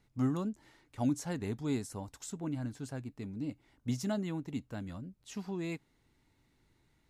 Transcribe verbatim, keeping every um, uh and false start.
물론 경찰 내부에서 특수본이 하는 수사이기 때문에 미진한 내용들이 있다면 추후에